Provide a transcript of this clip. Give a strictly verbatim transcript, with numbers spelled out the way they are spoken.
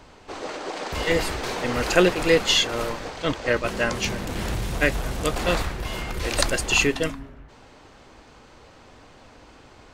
Yes, immortality glitch, so don't care about damage or anything. I can't block that. It's best to shoot him.